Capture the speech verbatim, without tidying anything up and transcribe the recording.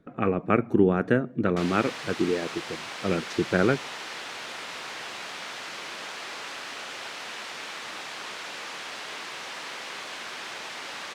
a la part croata de la Mar Adriàtica, a l'arxipèlag